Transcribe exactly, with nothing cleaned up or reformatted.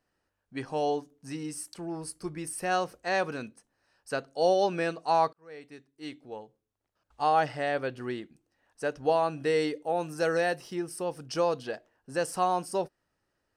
We hold these truths to be self-evident, that all men are created equal. I have a dream that one day on the red hills of Georgia, the sons of